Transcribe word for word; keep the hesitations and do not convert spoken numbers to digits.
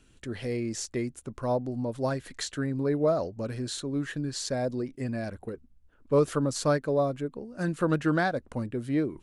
Doctor Hayes states the problem of life extremely well, but his solution is sadly inadequate, both from a psychological and from a dramatic point of view.